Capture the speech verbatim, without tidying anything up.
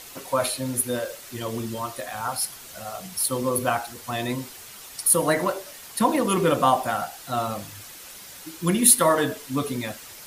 the questions that, you know, we want to ask. Um, so it goes back to the planning. So like what, tell me a little bit about that. Um, when you started looking at